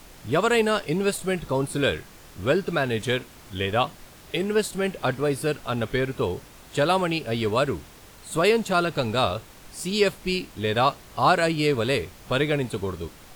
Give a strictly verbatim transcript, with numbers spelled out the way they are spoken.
ఎవరైనా investment councillor, wealth manager లేదా investment advisor అన్న పేరుతో చలామణి అయ్యేవారు స్వయంచాలకంగా సిఎఫ్పి లేదా ఆర్ఐఏ వలె పరిగణించకూడదు.